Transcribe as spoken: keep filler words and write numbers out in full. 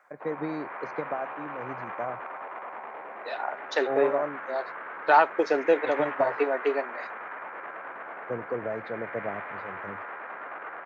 पर फिर भी इसके बाद भी नहीं जीता। यार चल कोई बात ओवरऑल नहीं यार, रात को चलते फिर अपन इसमें बस पार्टी वार्टी करने। बिल्कुल भाई, चलो फिर रात में चलते हैं।